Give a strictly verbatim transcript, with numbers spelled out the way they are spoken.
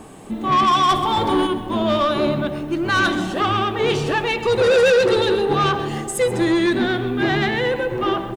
Enfant de poème, il n'a jamais, jamais connu de loi. Si tu ne m'aimes pas,